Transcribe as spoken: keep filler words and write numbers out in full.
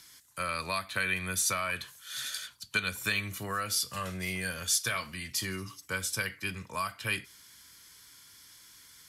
uh, Loctiting this side. It's been a thing for us on the uh, Stout V two. Bestech didn't Loctite